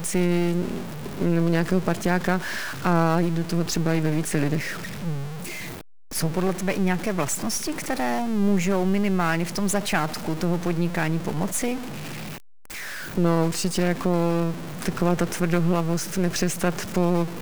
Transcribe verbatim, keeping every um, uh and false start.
si nebo nějakého parťáka a jít do toho třeba i ve více lidech. Jsou podle tebe i nějaké vlastnosti, které můžou minimálně v tom začátku toho podnikání pomoci? No určitě jako taková ta tvrdohlavost, nepřestat po